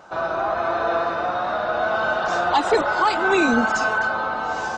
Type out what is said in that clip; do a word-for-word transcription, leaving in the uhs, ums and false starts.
I feel quite moved.